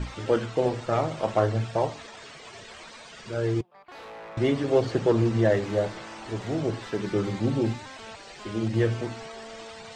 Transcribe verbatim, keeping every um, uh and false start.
Você pode colocar a página falsa. Daí, em vez de você quando enviar enviar pro Google, pro servidor do Google, ele envia pro